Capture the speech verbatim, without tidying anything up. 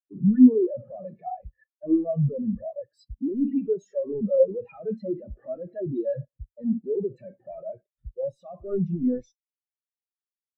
really a product guy. I love building products. Many people struggle, though, with how to take a product idea and build a tech product, while software engineers